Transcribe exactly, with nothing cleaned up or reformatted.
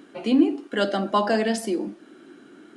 Tímid però tampoc agressiu.